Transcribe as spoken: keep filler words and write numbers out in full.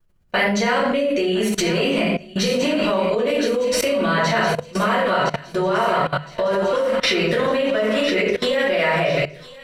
पंजाब में तेईस जिले हैं जिन्हें भौगोलिक रूप से माझा, मालवा, दोआबा और उप क्षेत्रों में वर्गीकृत किया गया है।